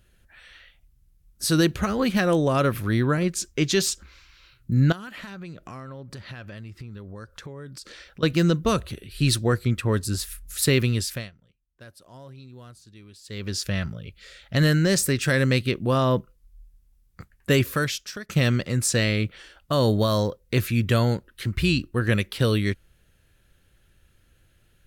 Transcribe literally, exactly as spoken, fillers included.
So they probably had a lot of rewrites. It just, not having Arnold to have anything to work towards. Like in the book, he's working towards his saving his family. That's all he wants to do is save his family. And in this, they try to make it, well, they first trick him and say, oh, well, if you don't compete, we're going to kill your